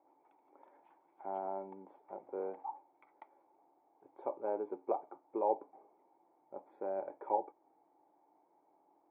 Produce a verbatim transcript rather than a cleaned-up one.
and at the, the top there there's a black blob. That's uh, a cob.